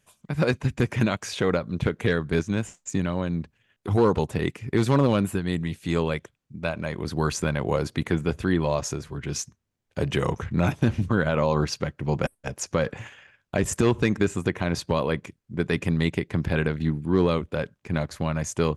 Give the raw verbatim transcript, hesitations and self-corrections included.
I thought that the Canucks showed up and took care of business, you know, and horrible take. It was one of the ones that made me feel like that night was worse than it was, because the three losses were just a joke. None of them were at all respectable bets, but I still think this is the kind of spot like that they can make it competitive. You rule out that Canucks one. I still,